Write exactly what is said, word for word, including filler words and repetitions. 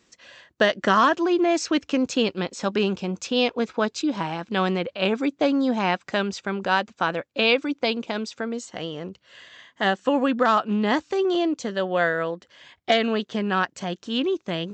But godliness with contentment, so being content with what you have, knowing that everything you have comes from God the Father, everything comes from His hand. Uh, for we brought nothing into the world, and we cannot take anything